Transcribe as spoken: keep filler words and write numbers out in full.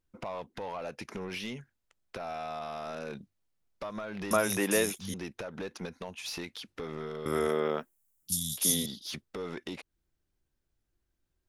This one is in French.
par rapport à la technologie, t'as pas mal d'élèves qui ont des tablettes maintenant, tu sais, qui peuvent, euh, qui, qui peuvent écrire